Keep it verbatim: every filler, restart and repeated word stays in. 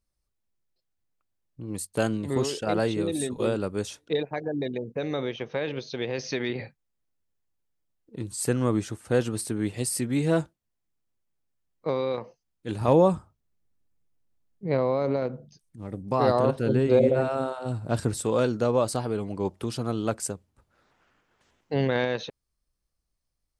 مستني بيقول خش ايه عليا الشيء اللي ال- بالسؤال يا باشا. ايه الحاجة اللي الإنسان ما بيشوفهاش بس بيحس بيها؟ انسان ما بيشوفهاش بس بيحس بيها. اه. الهوا. يا ولد. أربعة تلاتة يعرفها ليا. ازاي؟ آخر سؤال ده بقى صاحبي، لو مجاوبتوش أنا اللي أكسب. ماشي.